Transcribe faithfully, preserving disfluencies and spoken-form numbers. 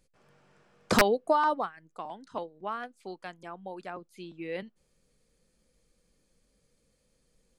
土瓜灣港濤灣附近有無幼稚園？